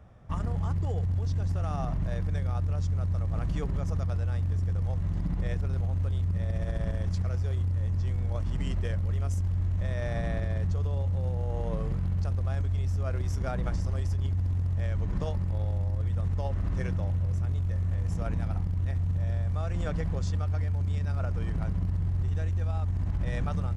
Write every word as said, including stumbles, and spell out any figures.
あのあともしかしたら、えー、船が新しくなったのかな、記憶が定かでないんですけども、えー、それでも本当に、えー、力強いエンジン音は響いております。えー、ちょうどちゃんと前向きに座る椅子がありまして、その椅子に、えー、僕とウィドンとテルとさんにんで、えー、座りながら、ねえー、周りには結構島影も見えながらという感じで、左手は、えー、窓なん